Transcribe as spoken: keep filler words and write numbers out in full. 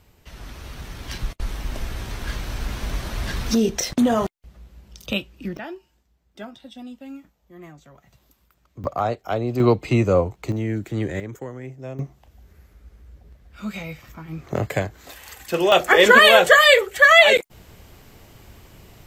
Yeet. No. Okay, you're done? Don't touch anything. Your nails are wet. But I, I need to go pee, though. Can you can you aim for me, then? Okay, fine. Okay. To the left. I'm aim trying, to the left. I'm trying, I'm trying! I